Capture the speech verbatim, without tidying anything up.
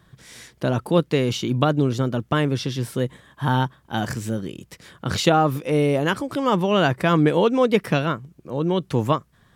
את הלהקות שאיבדנו לשנת אלפיים ושש עשרה האכזרית. עכשיו, אנחנו הולכים לעבור ללהקה מאוד מאוד יקרה, מאוד מאוד טובה.